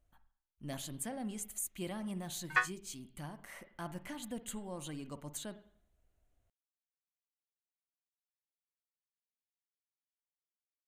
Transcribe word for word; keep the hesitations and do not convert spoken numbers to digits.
Naszym celem jest wspieranie naszych dzieci tak, aby każde czuło, że jego potrzeby...